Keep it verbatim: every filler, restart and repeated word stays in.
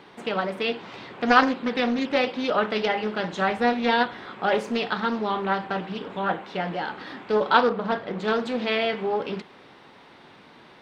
के हवाले से तमाम हिकमत अमली तय की और तैयारियों का जायज़ा लिया और इसमें अहम मामलात पर भी गौर किया गया। तो अब बहुत जल्द जो है वो